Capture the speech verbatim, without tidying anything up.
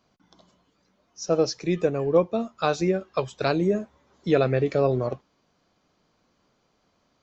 S'ha descrit en Europa, Àsia, Austràlia i a l'Amèrica del Nord.